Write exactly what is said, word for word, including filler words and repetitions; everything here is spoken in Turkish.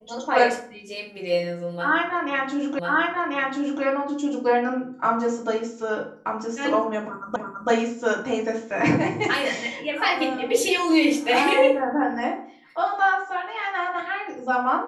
Onu paylaşabileceğim biri en azından. Aynen yani çocuk aynen yani çocukların oldu çocuklarının amcası, dayısı, amcası evet. olmuyor bana, dayısı, teyzesi. Aynen. Ya fark etmiyor. Bir şey oluyor işte. Aynen hani. Ondan sonra yani hani her zaman